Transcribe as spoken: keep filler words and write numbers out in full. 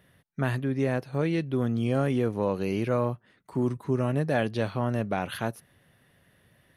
محدودیت‌های دنیای واقعی را کورکورانه در جهان برخط